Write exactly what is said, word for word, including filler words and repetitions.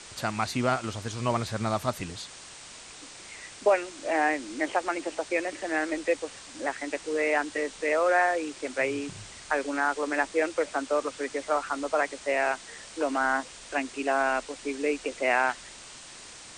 marcha masiva, los accesos no van a ser nada fáciles. Bueno, eh, en estas manifestaciones generalmente pues la gente acude antes de hora y siempre hay alguna aglomeración, pero están todos los servicios trabajando para que sea lo más tranquila posible y que sea